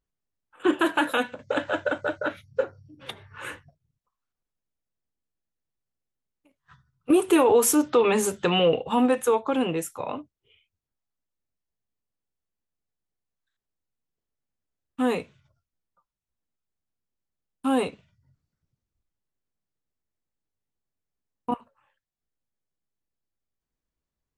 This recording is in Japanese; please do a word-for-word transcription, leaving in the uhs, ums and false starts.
見てオスとメスってもう判別わかるんですか？はい。はい。あ、